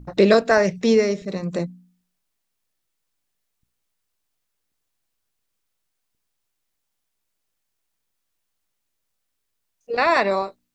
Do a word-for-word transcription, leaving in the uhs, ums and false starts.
pelota despide diferente. Claro,